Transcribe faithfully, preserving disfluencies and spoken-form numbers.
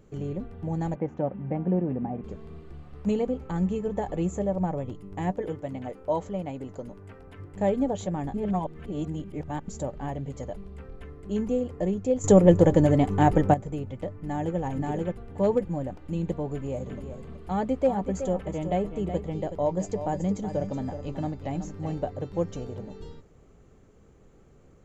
ദില്ലിയിലും മൂന്നാമത്തെ സ്റ്റോർ ബംഗളൂരുവിലുമായിരിക്കും. നിലവിൽ അംഗീകൃത റീസെല്ലർമാർ വഴി ആപ്പിൾ ഉൽപ്പന്നങ്ങൾ ഓഫ്ലൈനായി വിൽക്കുന്നു. കഴിഞ്ഞ വർഷമാണ് ആപ്പ് സ്റ്റോർ ആരംഭിച്ചത്. ഇന്ത്യയിൽ റീറ്റെയിൽ സ്റ്റോറുകൾ തുറക്കുന്നതിന് ആപ്പിൾ പദ്ധതിയിട്ടിട്ട് നാളുകളായി നാളുകൾ കോവിഡ് മൂലം നീണ്ടുപോകുകയായിരുന്നു. ആദ്യത്തെ ആപ്പിൾ സ്റ്റോർ രണ്ടായിരത്തി ഇരുപത്തിരണ്ട് ഓഗസ്റ്റ് പതിനഞ്ചിന് തുറക്കുമെന്ന് ഇക്കണോമിക് ടൈംസ് മുൻപ് റിപ്പോർട്ട് ചെയ്തിരുന്നു.